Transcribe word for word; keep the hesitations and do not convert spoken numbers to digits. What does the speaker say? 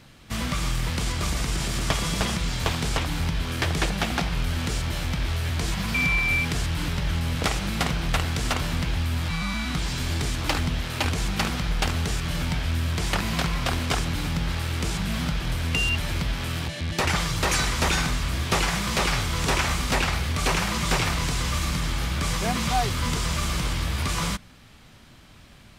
Stand tight.